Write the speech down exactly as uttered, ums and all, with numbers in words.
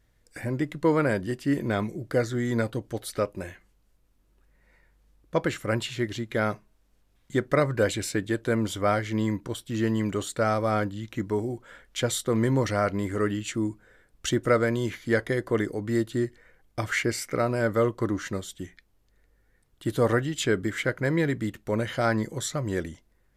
Handicapované děti nám ukazují na to podstatné. Papež František říká, je pravda, že se dětem s vážným postižením dostává díky Bohu často mimořádných rodičů, připravených k jakékoliv oběti a všestranné velkodušnosti. Tito rodiče by však neměli být ponecháni osamělí.